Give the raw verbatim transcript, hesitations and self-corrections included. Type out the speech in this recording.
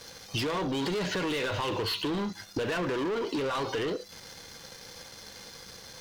Jo voldria fer-li agafar el costum de veure l'un i l'altre